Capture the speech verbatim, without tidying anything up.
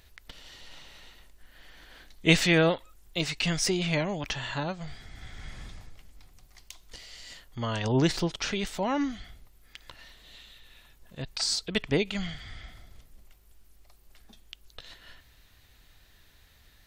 If you if you can see here what I have, my little tree farm. It's a bit big.